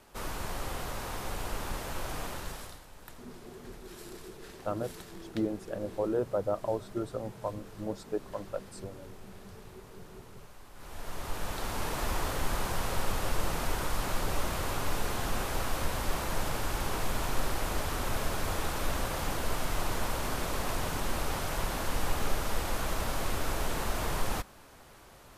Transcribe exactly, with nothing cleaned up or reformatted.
Damit spielen sie eine Rolle bei der Auslösung von Muskelkontraktionen.